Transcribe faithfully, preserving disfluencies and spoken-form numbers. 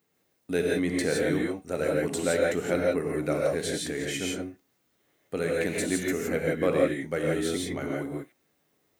Let me tell you that I would like to help her without hesitation, but I can't lift her heavy body by using my wig.